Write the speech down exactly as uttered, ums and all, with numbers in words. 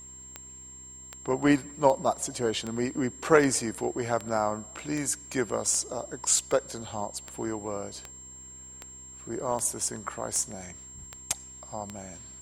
But we're not in that situation, and we, we praise you for what we have now, and please give us uh, expectant hearts before your word. We ask this in Christ's name. Amen.